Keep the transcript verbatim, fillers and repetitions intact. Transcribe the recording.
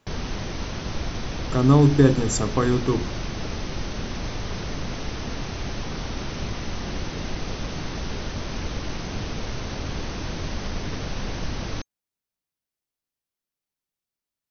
канал пятница по ютуб.